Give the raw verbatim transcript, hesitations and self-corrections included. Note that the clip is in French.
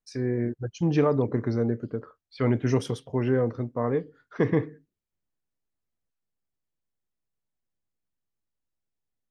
C'est, bah, tu me diras dans quelques années peut-être, si on est toujours sur ce projet en train de parler.